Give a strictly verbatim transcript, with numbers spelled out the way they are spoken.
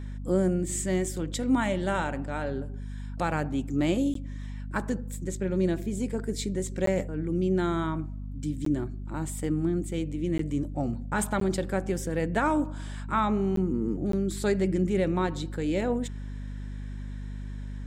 în sensul cel mai larg al paradigmei, atât despre lumină fizică, cât și despre lumina divină, a semânței divine din om. Asta am încercat eu să redau, am un soi de gândire magică eu.